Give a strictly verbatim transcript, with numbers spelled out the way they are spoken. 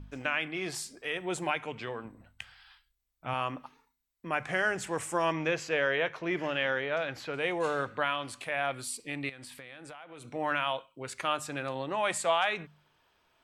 the nineties, it was Michael Jordan. Um, my parents were from this area, Cleveland area, and so they were Browns, Cavs, Indians fans. I was born out Wisconsin and Illinois, so I